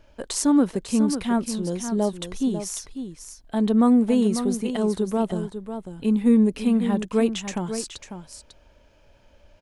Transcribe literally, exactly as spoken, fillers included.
But some of the king's counsellors loved peace, and among these was the elder brother, in whom the king had great trust.